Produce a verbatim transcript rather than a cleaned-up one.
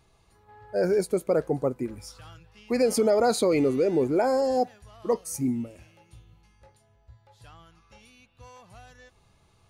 Esto es para compartirles. Cuídense, un abrazo y nos vemos la próxima.